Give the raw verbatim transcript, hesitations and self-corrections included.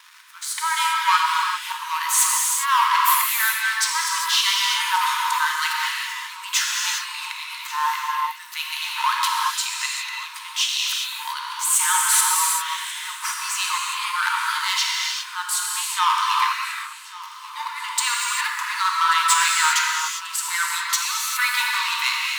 We're gonna do, we're gonna bring online right now to a place where we do freaking believe it.